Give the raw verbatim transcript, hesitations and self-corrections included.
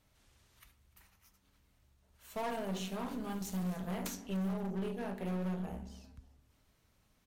Fora d'això no ensenya res i no obliga a creure res.